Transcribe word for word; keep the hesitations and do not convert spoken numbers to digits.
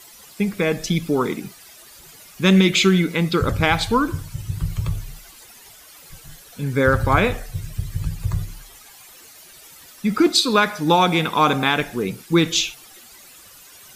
ThinkPad T four eighty. Then make sure you enter a password and verify it. You could select Login Automatically, which